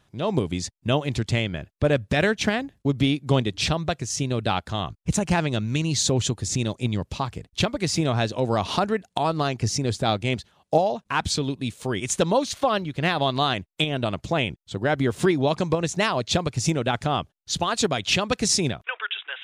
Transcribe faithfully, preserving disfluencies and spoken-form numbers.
No movies, no entertainment. But a better trend would be going to Chumba Casino dot com. It's like having a mini social casino in your pocket. Chumba Casino has over one hundred online casino-style games, all absolutely free. It's the most fun you can have online and on a plane. So grab your free welcome bonus now at Chumba Casino dot com. Sponsored by Chumba Casino. No purchase necessary.